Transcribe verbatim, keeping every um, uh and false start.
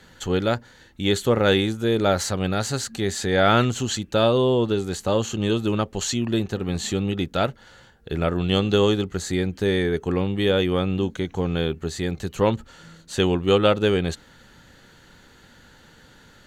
Venezuela, y esto a raíz de las amenazas que se han suscitado desde Estados Unidos de una posible intervención militar. En la reunión de hoy del presidente de Colombia, Iván Duque, con el presidente Trump, se volvió a hablar de Venezuela.